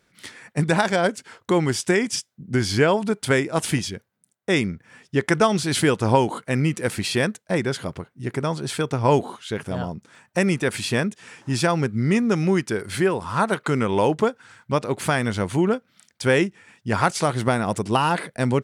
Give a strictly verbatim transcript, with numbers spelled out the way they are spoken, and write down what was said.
En daaruit komen steeds dezelfde twee adviezen. Eén, je cadans is veel te hoog en niet efficiënt. Hé, hey, dat is grappig. Je cadans is veel te hoog, zegt haar ja. man. En niet efficiënt. Je zou met minder moeite veel harder kunnen lopen, wat ook fijner zou voelen. Twee, je hartslag is bijna altijd laag en wordt